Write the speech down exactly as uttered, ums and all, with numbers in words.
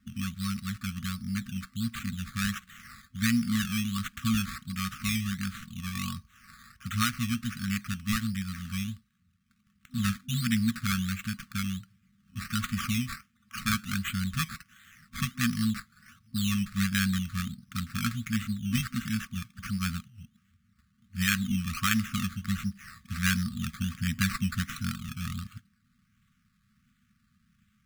Und wir wollen euch da wieder mit ins Boot ziehen. Das heißt, wenn ihr irgendwas Tolles oder Trauriges oder total Verrücktes erlebt habt während dieser Saison und das unbedingt mitteilen möchtet, dann ist das die Chance. Schreibt einen schönen Text, schickt den uns und wir werden den dann veröffentlichen. Wichtig ist, beziehungsweise werden ihn wahrscheinlich veröffentlichen, wir werden natürlich die besten Texte äh,